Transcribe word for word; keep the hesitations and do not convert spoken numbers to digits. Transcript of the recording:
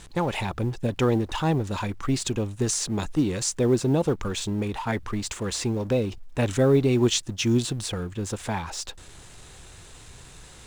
Now it happened that during the time of the high priesthood of this Matthias, there was another person made high priest for a single day, that very day which the Jews observed as a fast.